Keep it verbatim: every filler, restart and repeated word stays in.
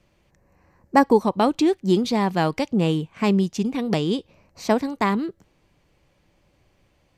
Ba cuộc họp báo trước diễn ra vào các ngày hai mươi chín tháng bảy, sáu tháng tám,